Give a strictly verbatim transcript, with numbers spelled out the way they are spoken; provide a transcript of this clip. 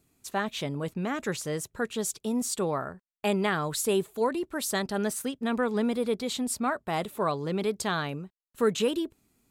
satisfaction with mattresses purchased in-store. And now save forty percent on the Sleep Number limited edition smart bed for a limited time. For J D